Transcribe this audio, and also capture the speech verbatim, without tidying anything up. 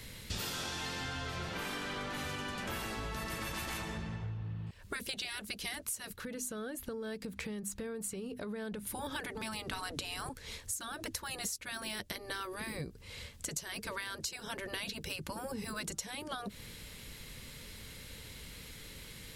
Refugee advocates have criticised the lack of transparency around a four hundred million dollars deal signed between Australia and Nauru to take around two hundred eighty people who were detained long